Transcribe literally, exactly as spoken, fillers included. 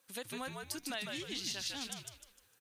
En fait, moi, toute ma vie, j'ai cherché un lit.